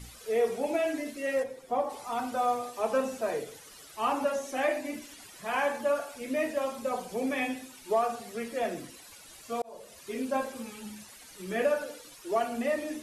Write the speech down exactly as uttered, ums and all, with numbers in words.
a woman with a cup on the other side. On the side which had the image of the woman was written. So in that medal, one name is